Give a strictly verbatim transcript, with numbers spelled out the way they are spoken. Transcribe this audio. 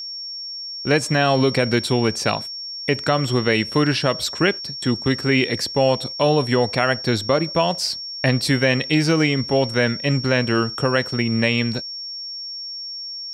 Let's now look at the tool itself. It comes with a Photoshop script to quickly export all of your character's body parts and to then easily import them in Blender correctly named.